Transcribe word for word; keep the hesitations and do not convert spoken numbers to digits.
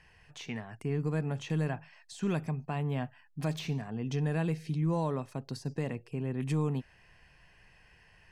vaccinati e il governo accelera sulla campagna vaccinale. Il generale Figliuolo ha fatto sapere che le regioni